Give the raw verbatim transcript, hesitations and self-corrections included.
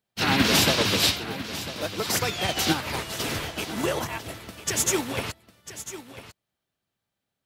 Time to settle the score. But looks like that's not happening. It will happen. Just you wait. Just you wait.